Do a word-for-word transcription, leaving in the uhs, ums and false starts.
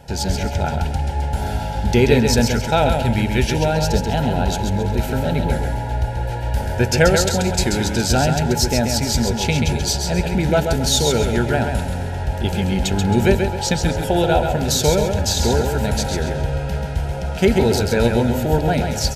to CentraCloud. Data in CentraCloud can be visualized and analyzed remotely from anywhere. The Terrace twenty-two is designed to withstand seasonal changes, and it can be left in the soil year-round. If you need to remove it, simply pull it out from the soil and store it for next year. Cable is available in four lanes.